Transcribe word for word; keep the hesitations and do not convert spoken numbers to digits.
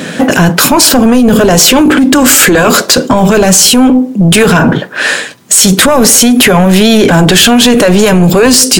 à transformer une relation plutôt flirt en relation durable. Si toi aussi tu as envie de changer ta vie amoureuse, tu